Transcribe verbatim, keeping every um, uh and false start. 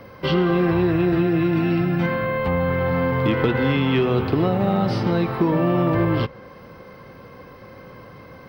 И под ее атласной кожей